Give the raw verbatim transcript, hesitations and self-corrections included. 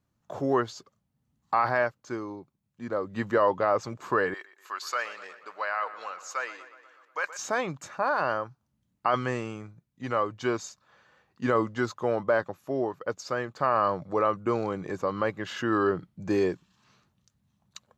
course, I have to, you know, give y'all guys some credit for saying it the way I want to say it. But at the same time, I mean, you know, just, you know, just going back and forth. At the same time, what I'm doing is I'm making sure that